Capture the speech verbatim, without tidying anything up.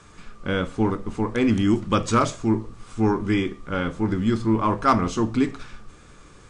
uh, for for any view, but just for for the uh, for the view through our camera. So click